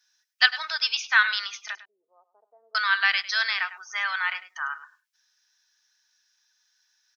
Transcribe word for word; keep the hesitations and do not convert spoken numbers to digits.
Dal punto di vista amministrativo appartengono alla regione Raguseo-Narentana.